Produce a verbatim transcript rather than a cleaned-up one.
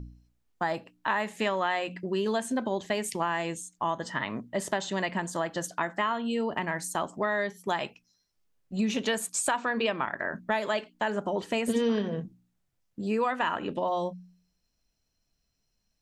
Like, I feel like we listen to bold-faced lies all the time, especially when it comes to like just our value and our self-worth. Like, you should just suffer and be a martyr, right? Like, that is a bold-faced mm. lie. You are valuable.